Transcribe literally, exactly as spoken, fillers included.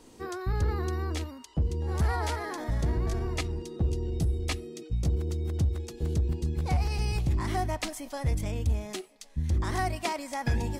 For the taking, I heard it got these other niggas